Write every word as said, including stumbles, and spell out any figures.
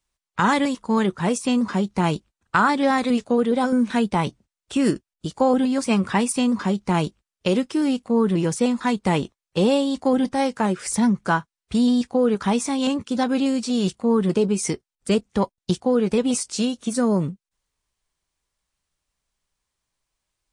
R イコール回戦敗退。アールアール イコールラウン敗退。Q イコール予選回戦敗退。エルキュー イコール予選敗退。A イコール大会不参加。P イコール開催延期。 ダブリュージー イコールデビス。Z イコールデビス地域ゾーン。